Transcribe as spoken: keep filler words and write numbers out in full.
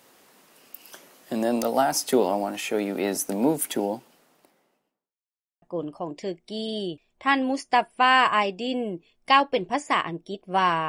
And then the last tool I want to show you is the move tool. กลของเทอร์กีท่านมุสตัฟาไอดินกล่าวเป็นภาษาอังกฤษว่า